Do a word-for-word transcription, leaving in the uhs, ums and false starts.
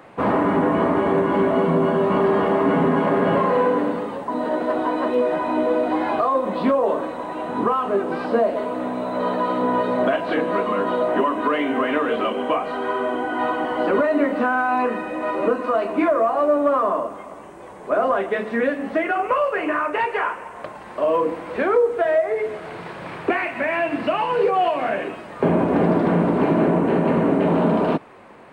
Oh, joy! Robin said. That's it, Riddler. Your brain drainer is a bust. Surrender time. Looks like you're all alone. Well, I guess you didn't see the movie now, did ya? Oh, Two-Face! Batman's all yours!